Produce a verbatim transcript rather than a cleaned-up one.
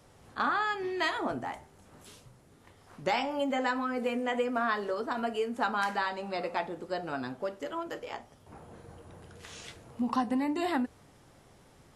ආන්න හොඳයි. දැන් ඉඳලම ඔය දෙන්න දෙමහල්ලෝ සමගින් සමාදානෙන් වැඩ කටයුතු කරනවා නම් කොච්චර හොඳ දෙයක්ද? මොකද නේද හැම